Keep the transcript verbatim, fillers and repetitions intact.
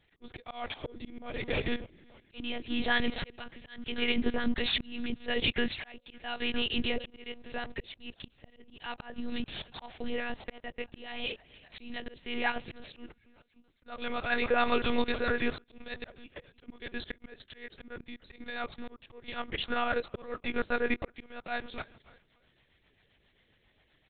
उसके आठ फौजी मारे गए। इंडिया की जानिब से पाकिस्तान के ज़ेर इंतज़ाम कश्मीर में सर्जिकल स्ट्राइक के दावे ने इंडिया के ज़ेर इंतज़ाम कश्मीर की सरहदी आबादियों में खौफ व हिरास पैदा कर दिया है। श्रीनगर से रियासत मसरूर मकानी करामल जम्मू के सरहदी खत्म में जम्मू के डिस्ट्रिक्ट मजिस्ट्रेट सिमरनदीप सिंह ने अखनूर चोरियां बिश्नार और दीगर सरहदी पट्टियों में कायम